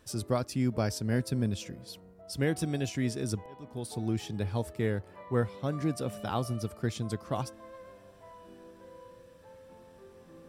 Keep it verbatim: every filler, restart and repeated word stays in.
This is brought to you by Samaritan Ministries. Samaritan Ministries is a biblical solution to healthcare where hundreds of thousands of Christians across